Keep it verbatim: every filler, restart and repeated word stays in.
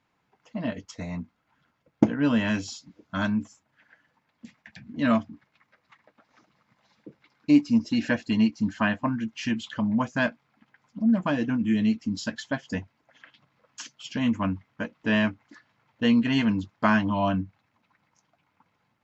ten out of ten. It really is. And you know, eighteen three fifty and eighteen five hundred tubes come with it. I wonder why they don't do an eighteen six fifty. Strange one, but uh, the engraving's bang on.